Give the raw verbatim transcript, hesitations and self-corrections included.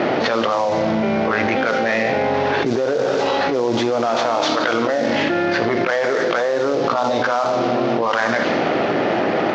चल रहा हो, कोई दिक्कत नहीं। इधर जीवन आशा हॉस्पिटल में सभी पैर पैर खाने का वो रहने